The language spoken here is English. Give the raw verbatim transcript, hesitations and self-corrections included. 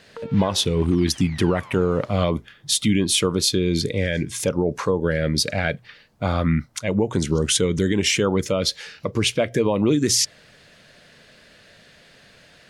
Maso, who is the Director of Student Services and Federal Programs at um, at Wilkinsburg. So they're going to share with us a perspective on really this